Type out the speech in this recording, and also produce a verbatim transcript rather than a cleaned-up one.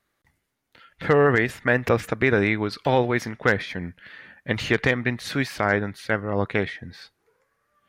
Hervey's mental stability was always in question, and he attempted suicide on several occasions.